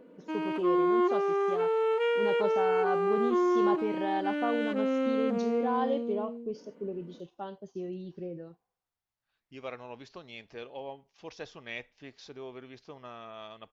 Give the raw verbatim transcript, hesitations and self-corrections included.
il suo potere. Non so se sia una cosa buonissima per la fauna maschile in generale, però questo è quello che dice il fantasy, o io credo. Io guarda, non ho visto niente, ho- forse è su Netflix, devo aver visto una, una